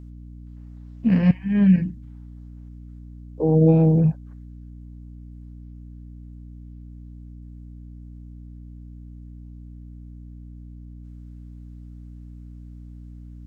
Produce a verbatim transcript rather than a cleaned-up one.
음. 오.